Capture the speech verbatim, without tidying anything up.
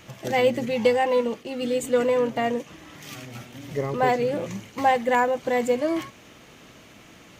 రైతు బిడ్డగా నేను ఈ విలేజ్లోనే ఉంటాను. మరియు మా గ్రామ ప్రజలు